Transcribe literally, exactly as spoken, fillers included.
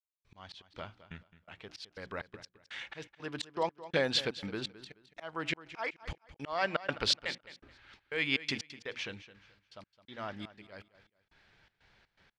MySuper, brackets, square brackets, has delivered strong returns for members to an average of eight point nine nine percent per year since inception, some fifty-nine years ago.